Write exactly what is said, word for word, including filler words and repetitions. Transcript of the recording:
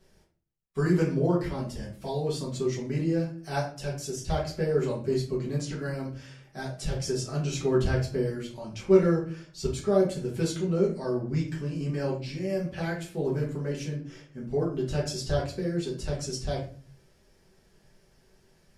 For even more content, follow us on social media at Texas Taxpayers on Facebook and Instagram, at Texas underscore taxpayers on Twitter. Subscribe to the Fiscal Note, our weekly email jam-packed full of information important to Texas taxpayers at Texas Tax.